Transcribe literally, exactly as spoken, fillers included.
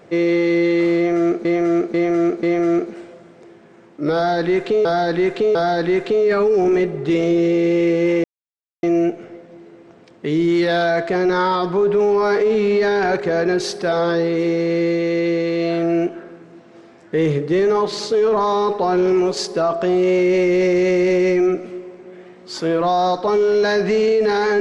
مالك مالك مالك يوم الدين إياك نعبد وإياك نستعين اهدنا الصراط المستقيم صراط الذين